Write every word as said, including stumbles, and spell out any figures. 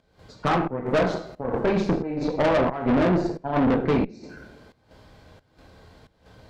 Come request for face-to-face oral arguments on the case.